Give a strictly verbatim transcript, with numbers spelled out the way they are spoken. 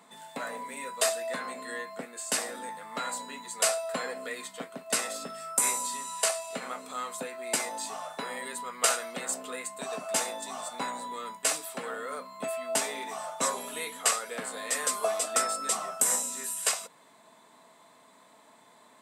Like me, but they got me gripping the ceiling, and my speakers not cutting bass drum condition, itching. In my palms they be itching. Where is my mind and misplaced through the glitching? These niggas want beef for her up if you with it. Oh, click hard as I am, but you listening, you bitches.